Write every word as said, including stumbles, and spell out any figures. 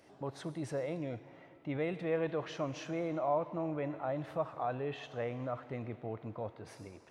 Wozu dieser Engel? Die Welt wäre doch schon schwer in Ordnung, wenn einfach alle streng nach den Geboten Gottes lebt.